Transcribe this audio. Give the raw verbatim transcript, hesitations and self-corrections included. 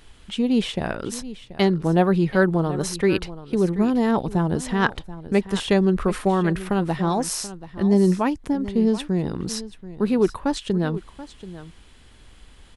Judy shows, and whenever he heard one on the street, he would run out without his hat, make the showman perform in front of the house, and then invite them to his rooms, where he would question them.